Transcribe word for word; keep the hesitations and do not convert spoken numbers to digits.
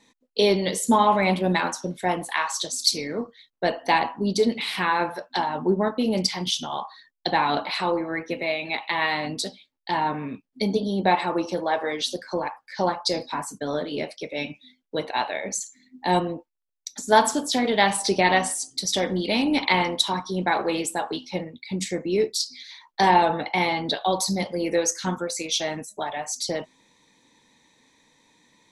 in small random amounts when friends asked us to, but that we didn't have, uh, we weren't being intentional about how we were giving and um, and thinking about how we could leverage the collect- collective possibility of giving with others. Um, so that's what started us to get us to start meeting and talking about ways that we can contribute. Um, and ultimately those conversations led us to